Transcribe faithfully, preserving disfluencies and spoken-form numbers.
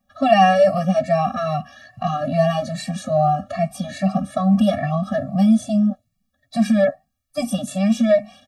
后来我才知道啊，呃，原来就是说它其实很方便，然后很温馨，就是自己其实是